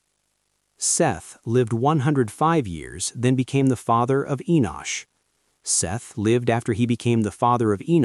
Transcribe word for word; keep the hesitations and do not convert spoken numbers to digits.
Seth lived one hundred five years, then became the father of Enosh. Seth lived after he became the father of Enosh